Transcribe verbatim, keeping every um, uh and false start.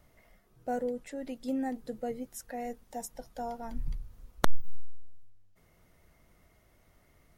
Баруучу Регина Дубовицкая тастыктаган.